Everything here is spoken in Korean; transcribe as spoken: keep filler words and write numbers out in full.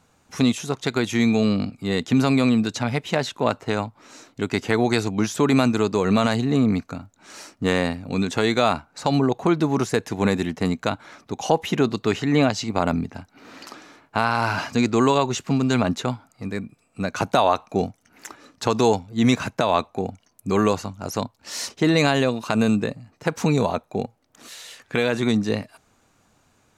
오프닝 추석 체크의 주인공 예, 김성경 님도 참 해피하실 것 같아요. 이렇게 계곡에서 물소리만 들어도 얼마나 힐링입니까? 예, 오늘 저희가 선물로 콜드브루 세트 보내드릴 테니까 또 커피로도 또 힐링하시기 바랍니다. 아, 저기 놀러 가고 싶은 분들 많죠? 근데 나 갔다 왔고 저도 이미 갔다 왔고 놀러서 가서 힐링하려고 갔는데 태풍이 왔고 그래가지고 이제